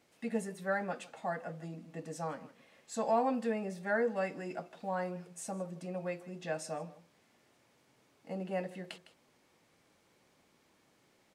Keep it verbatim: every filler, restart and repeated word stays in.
because it's very much part of the, the design. So all I'm doing is very lightly applying some of the Dina Wakley gesso. And again, if you're